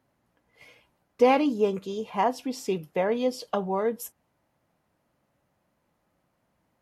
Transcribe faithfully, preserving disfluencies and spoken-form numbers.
Daddy Yankee has received various awards